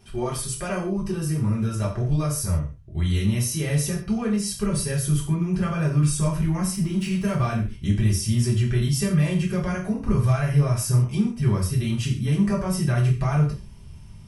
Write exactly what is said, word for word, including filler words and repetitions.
esforços para outras demandas da população. O I N S S atua nesses processos quando um trabalhador sofre um acidente de trabalho e precisa de perícia médica para comprovar a relação entre o acidente e a incapacidade para o trabalho.